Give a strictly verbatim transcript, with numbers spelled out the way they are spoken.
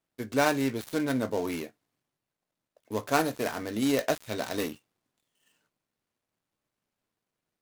استدلالي بالسنة النبوية، وكانت العملية أسهل علي،